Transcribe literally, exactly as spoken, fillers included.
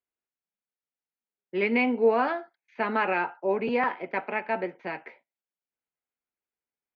Lehenengoa, zamarra horia eta praka beltzak.